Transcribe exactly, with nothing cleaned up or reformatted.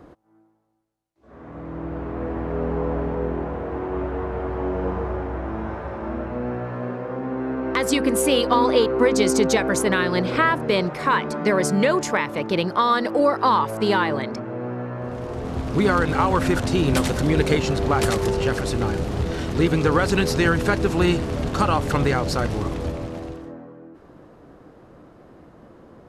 As you can see, all eight bridges to Jefferson Island have been cut. There is no traffic getting on or off the island. We are in hour fifteen of the communications blackout with Jefferson Island, leaving the residents there effectively cut off from the outside world.